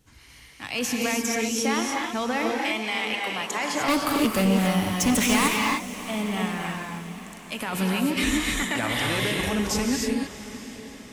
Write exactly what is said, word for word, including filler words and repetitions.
Nou, A C Bright is Lisa, Helder. En uh, ik kom uit Huizen ook. Ik ben uh, twintig jaar. En uh, ik hou van zingen. Ja, want wanneer ben je begonnen met zingen?